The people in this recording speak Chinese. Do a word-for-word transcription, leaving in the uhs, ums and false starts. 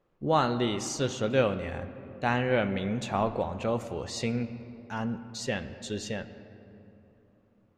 万历四十六年，担任明朝广州府新安县知县。